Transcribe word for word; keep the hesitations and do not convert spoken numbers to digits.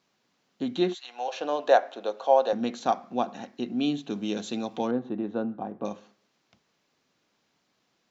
It gives emotional depth to the core that makes up what it means to be a Singaporean citizen by birth